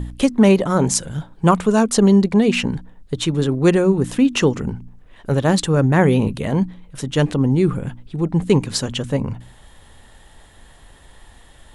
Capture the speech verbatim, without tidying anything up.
Kit made answer, not without some indignation, that she was a widow with three children, and that as to her marrying again, if the gentleman knew her, he wouldn't think of such a thing.